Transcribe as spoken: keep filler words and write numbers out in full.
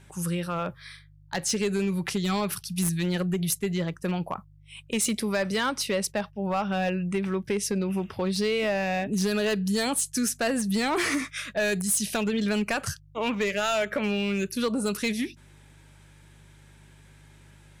couvrir, euh, attirer de nouveaux clients pour qu'ils puissent venir déguster directement, quoi. Et si tout va bien, tu espères pouvoir euh, développer ce nouveau projet euh... J'aimerais bien, si tout se passe bien, euh, d'ici fin deux mille vingt-quatre. On verra, comme on a toujours des imprévus.